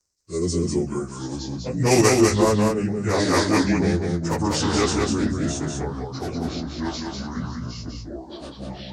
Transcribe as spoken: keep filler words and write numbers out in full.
That doesn't feel great for listeners. No, that does not, not even, yeah, that wouldn't even cover suggested reasons.